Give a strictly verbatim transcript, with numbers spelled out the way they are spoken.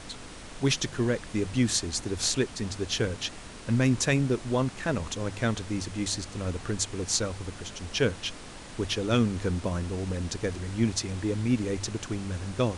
wish to correct the abuses that have slipped into the Church and maintain that one cannot, on account of these abuses, deny the principle itself of the Christian Church, which alone can bind all men together in unity and be a mediator between men and God.